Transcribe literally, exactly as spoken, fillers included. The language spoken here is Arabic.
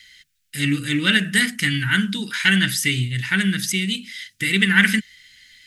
ال- الولد ده كان عنده حالة نفسية، الحالة النفسية دي تقريبا، عارف